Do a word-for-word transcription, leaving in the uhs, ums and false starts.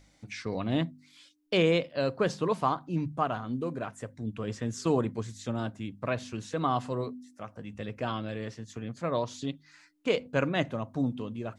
e eh, questo lo fa imparando grazie appunto ai sensori posizionati presso il semaforo. Si tratta di telecamere, sensori infrarossi, che permettono appunto di